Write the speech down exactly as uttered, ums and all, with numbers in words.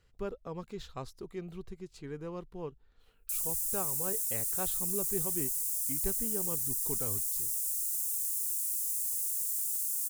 এবার আমাকে স্বাস্থ্যকেন্দ্র থেকে ছেড়ে দেওয়ার পর সবটা আমায় একা সামলাতে হবে এটাতেই আমার দুঃখটা হচ্ছে।